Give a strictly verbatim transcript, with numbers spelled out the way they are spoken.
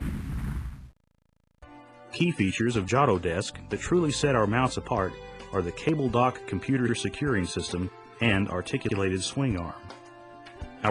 Key features of Jotodesk that truly set our mounts apart are the cable dock computer securing system and articulated swing arm.